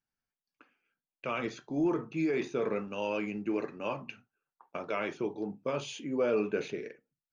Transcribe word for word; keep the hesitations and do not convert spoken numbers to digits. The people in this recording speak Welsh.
Daeth gŵr dieithr yno un diwrnod ac aeth o gwmpas i weld y lle.